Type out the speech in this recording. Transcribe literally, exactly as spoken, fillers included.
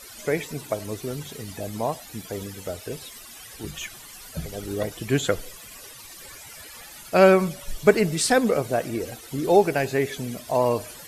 demonstrations by Muslims in Denmark complaining about this, which they have every right to do so. Um, but in December of that year, the Organization of